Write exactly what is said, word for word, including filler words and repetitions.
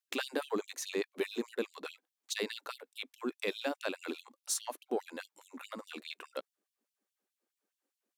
Atlanta ഒളിമ്പിക്സിലെ വെള്ളി medal മുതൽ ചൈനക്കാർ ഇപ്പോൾ എല്ലാ തലങ്ങളിലും സോഫ്റ്റ്ബോളിന് മുൻഗണന നൽകിയിട്ടുണ്ട്.